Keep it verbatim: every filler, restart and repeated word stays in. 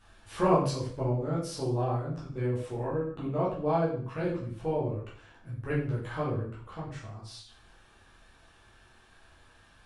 Fronds of bowheads so lined, therefore, do not widen greatly forward and bring their color into contrast.